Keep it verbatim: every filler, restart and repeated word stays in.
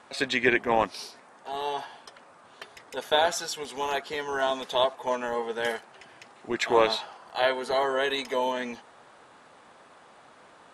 How did you get it going? Uh, the fastest was when I came around the top corner over there. Which was? Uh, I was already going